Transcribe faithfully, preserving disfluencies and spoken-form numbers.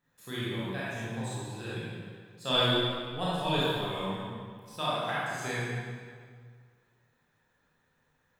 freedom that's impossible to do. So once holidays come along, started practicing